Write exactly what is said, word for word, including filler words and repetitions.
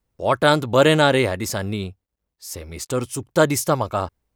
पोटांत बरें ना रे ह्या दिसांनी. सॅमिस्टर चुकता दिसता म्हाका.